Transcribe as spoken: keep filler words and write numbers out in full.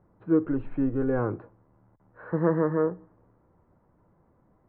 wirklich viel gelernt.